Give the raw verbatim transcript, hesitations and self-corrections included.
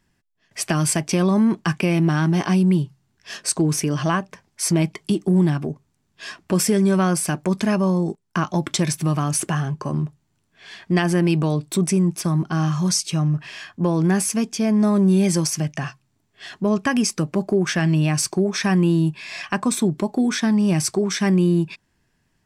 Stal sa telom, aké máme aj my. Skúsil hlad, smäd i únavu. Posilňoval sa potravou a občerstvoval spánkom. Na zemi bol cudzincom a hosťom, bol na svete, no nie zo sveta. Bol takisto pokúšaný a skúšaný, ako sú pokúšaní a skúšaní